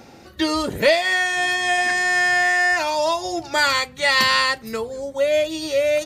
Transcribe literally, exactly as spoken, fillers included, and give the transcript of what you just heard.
To hell, oh my God, no way.